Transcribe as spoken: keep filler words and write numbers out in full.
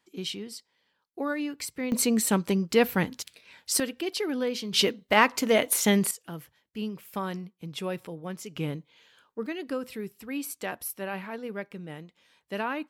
issues, or are you experiencing something different? So to get your relationship back to that sense of being fun and joyful once again, we're going to go through three steps that I highly recommend that I